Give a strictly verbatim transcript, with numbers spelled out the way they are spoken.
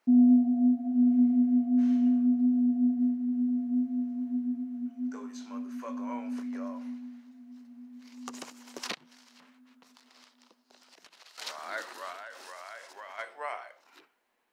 Throw this motherfucker on for y'all. Right, right, right, right, right.